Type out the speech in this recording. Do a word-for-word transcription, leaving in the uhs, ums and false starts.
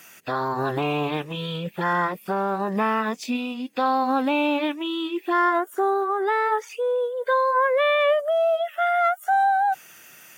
ドレミファソラシドレミファソラシドレミファソ